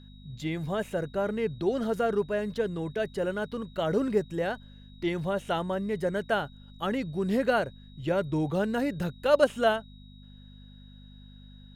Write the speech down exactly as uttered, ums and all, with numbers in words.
जेव्हा सरकारने दोन हजार रुपयांच्या नोटा चलनातून काढून घेतल्या तेव्हा सामान्य जनता आणि गुन्हेगार या दोघांनाही धक्का बसला.